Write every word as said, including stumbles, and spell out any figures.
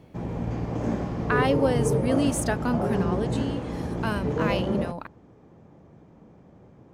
I was really stuck on chronology. Um, I, you know